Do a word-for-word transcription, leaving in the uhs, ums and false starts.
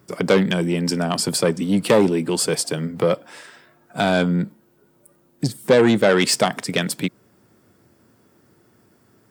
I don't know the ins and outs of, say, the U K legal system, but um, it's very, very stacked against people.